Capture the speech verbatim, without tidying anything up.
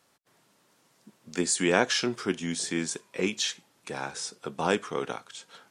This reaction produces H gas, a byproduct